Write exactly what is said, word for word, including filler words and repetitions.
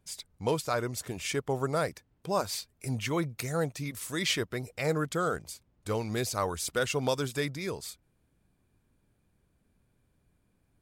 Most items can ship overnight. Plus, enjoy guaranteed free shipping and returns. Don't miss our special Mother's Day deals.